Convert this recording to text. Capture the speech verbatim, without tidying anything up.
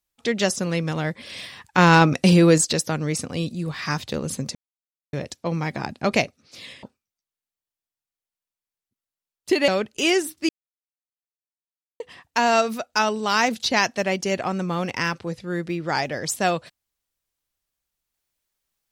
Doctor Justin Lee Miller, um, who was just on recently. You have to listen to it. Oh my God. Okay. Today is the of a live chat that I did on the Moan app with Ruby Ryder. So